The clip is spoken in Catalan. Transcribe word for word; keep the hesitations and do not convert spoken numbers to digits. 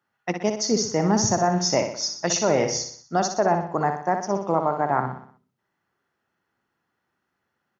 Aquests sistemes seran cecs, això és, no estaran connectats al clavegueram.